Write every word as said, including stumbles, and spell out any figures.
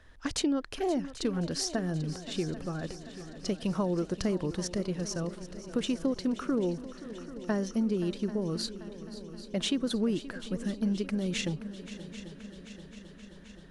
"I do not care to understand," she replied, taking hold of the table to steady herself, for she thought him cruel, as indeed he was, and she was weak with her indignation.